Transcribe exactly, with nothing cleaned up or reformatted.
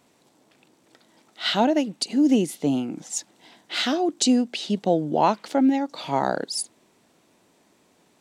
How do they do these things? How do people walk from their cars